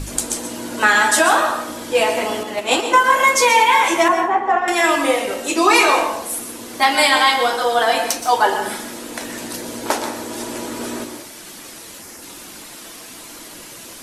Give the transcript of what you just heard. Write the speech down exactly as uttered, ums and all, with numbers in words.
Macho, llegaste con tremenda borrachera y te vas a estar toda la mañana durmiendo. ¿Y tu hijo? Está en medio acá jugando bola, ¿viste? O calma.